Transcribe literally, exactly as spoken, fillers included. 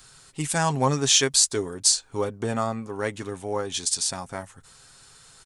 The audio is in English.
He found one of the ship's stewards who had been on the regular voyages to South Africa.